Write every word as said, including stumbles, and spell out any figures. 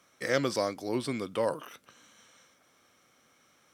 Amazon glows in the dark.